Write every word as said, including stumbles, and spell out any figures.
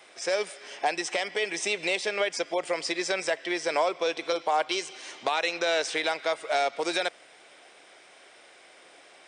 And this campaign received nationwide support from citizens, activists and all political parties, barring the Sri Lanka uh, Podujana